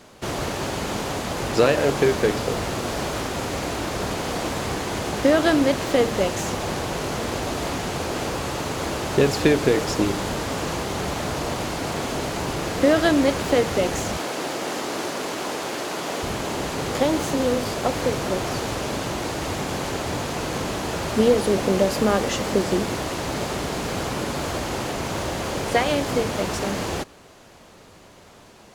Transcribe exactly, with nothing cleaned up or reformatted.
Sei ein Filmwechsel. Höre mit Filmpex. Jetzt Filmpexen. Höre mit Filmpex. Trends News auf Filmpex. Wir suchen das Magische für Sie. Sei ein Filmwechsel.